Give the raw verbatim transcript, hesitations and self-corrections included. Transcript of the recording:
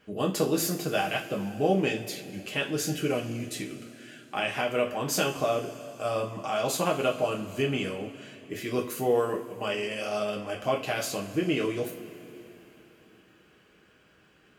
want to listen to that at the moment, you can't listen to it on YouTube. I have it up on SoundCloud. Um, I also have it up on Vimeo. If you look for my uh, my podcast on Vimeo, you'll